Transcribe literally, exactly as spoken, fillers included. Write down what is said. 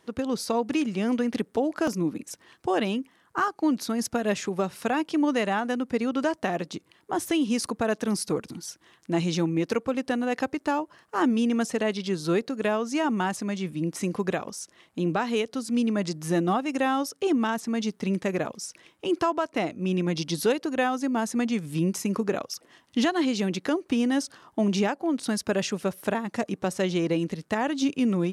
pelo sol brilhando entre poucas nuvens. Porém, há condições para chuva fraca e moderada no período da tarde, mas sem risco para transtornos. Na região metropolitana da capital, a mínima será de dezoito graus e a máxima de vinte e cinco graus. Em Barretos, mínima de dezenove graus e máxima de trinta graus. Em Taubaté, mínima de dezoito graus e máxima de vinte e cinco graus. Já na região de Campinas, onde há condições para chuva fraca e passageira entre tarde e noite,